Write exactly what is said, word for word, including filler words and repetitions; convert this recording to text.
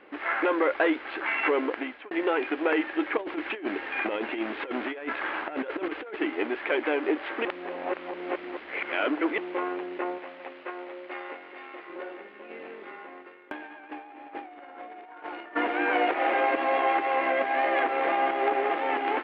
Number eight from the twenty-ninth of May to the twelfth of June, nineteen seventy-eight. And at number thirty in this countdown, it's Split. And